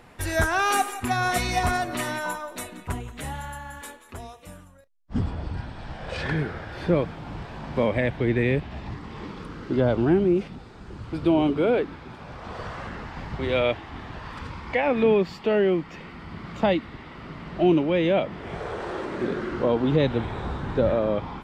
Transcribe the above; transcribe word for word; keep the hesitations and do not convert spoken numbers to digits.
So, about halfway there. We got Remy, who's doing good. We uh got a little stereotype on the way up. Well, we had the the uh